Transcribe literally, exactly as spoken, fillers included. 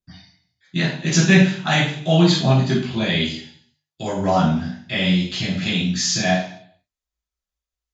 Yeah, it's a thing. I've always wanted to play or run a campaign set